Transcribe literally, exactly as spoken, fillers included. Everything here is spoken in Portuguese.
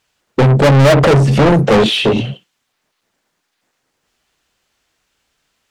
Bonecas vintage